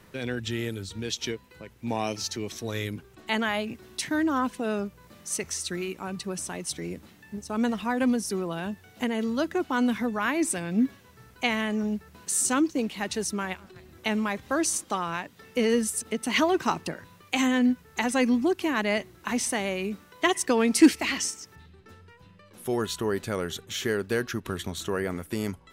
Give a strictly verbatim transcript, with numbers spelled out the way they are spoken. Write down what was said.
energy and his mischief like moths to a flame. And I turn off of sixth street onto a side street. And so I'm in the heart of Missoula, and I look up on the horizon, and something catches my eye. And my first thought is it's a helicopter. And as I look at it, I say, that's going too fast. Four storytellers shared their true personal story on the theme,